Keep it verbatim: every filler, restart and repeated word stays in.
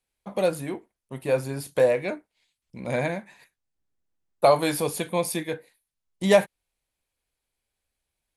o Brasil, porque às vezes pega, né? Talvez você consiga. E